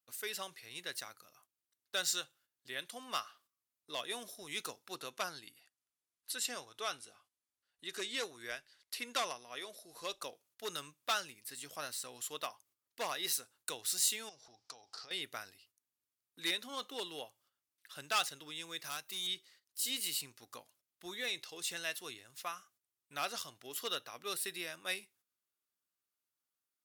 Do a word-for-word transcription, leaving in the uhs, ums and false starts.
非常便宜的价格了。但是联通嘛，老用户与狗不得办理。之前有个段子啊，一个业务员听到了老用户和狗不能办理这句话的时候说道，不好意思，狗是新用户，狗可以办理。联通的堕落很大程度因为它第一，积极性不够，不愿意投钱来做研发，拿着很不错的 W C D M A，